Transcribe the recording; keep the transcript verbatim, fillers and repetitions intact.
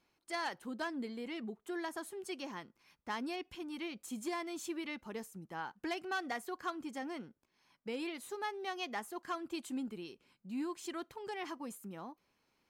자 조던 릴리를 목 졸라서 숨지게 한 다니엘 페니를 지지하는 시위를 벌였습니다. 블랙먼 나소 카운티장은 매일 수만 명의 나소 카운티 주민들이 뉴욕시로 통근을 하고 있으며